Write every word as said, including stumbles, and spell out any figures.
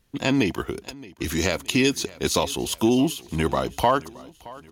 and neighborhood. If you have kids, it's also schools, nearby park,